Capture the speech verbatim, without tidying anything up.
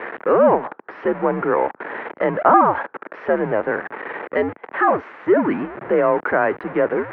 "Oh," said one girl, and "ah," said another, and "how silly," they all cried together.